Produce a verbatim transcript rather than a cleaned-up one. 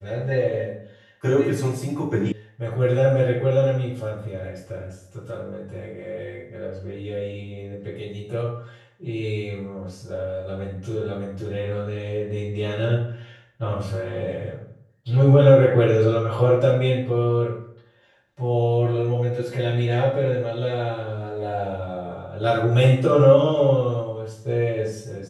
De, Creo que son cinco películas. Me acuerda, me recuerdan a mi infancia estas, totalmente, que, que las veía ahí de pequeñito y vamos, la, la aventu- el aventurero de, de Indiana, vamos, eh, muy buenos recuerdos, a lo mejor también por, por los momentos que la miraba, pero además la, la- el argumento, ¿no? Este es,